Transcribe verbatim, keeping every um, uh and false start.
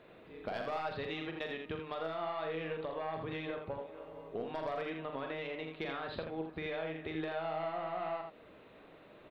കഅബ ശരീഫിന്റെ ചുറ്റും അതാ ഏഴ് തവാഫ് ചെയ്തപ്പോ ഉമ്മ പറയുന്നു, മോനെ എനിക്ക് ആശ പൂർത്തിയായിട്ടില്ല.